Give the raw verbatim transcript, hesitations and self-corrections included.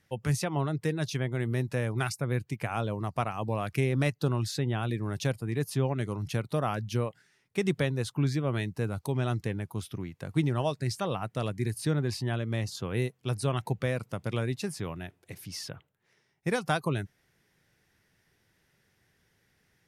o pensiamo a un'antenna ci vengono in mente un'asta verticale o una parabola che emettono il segnale in una certa direzione con un certo raggio che dipende esclusivamente da come l'antenna è costruita. Quindi una volta installata la direzione del segnale emesso e la zona coperta per la ricezione è fissa. In realtà con le